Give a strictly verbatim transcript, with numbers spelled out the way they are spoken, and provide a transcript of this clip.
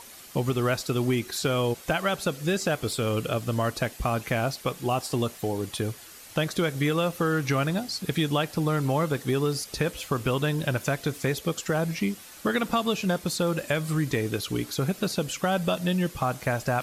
over the rest of the week. So that wraps up this episode of the Martech Podcast, but lots to look forward to. Thanks to Akvile for joining us. If you'd like to learn more of Akvile's tips for building an effective Facebook strategy, we're going to publish an episode every day this week, so hit the subscribe button in your podcast app